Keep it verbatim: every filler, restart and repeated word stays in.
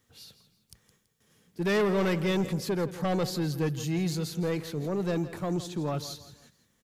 Today we're going to again consider promises that Jesus makes, and one of them comes to us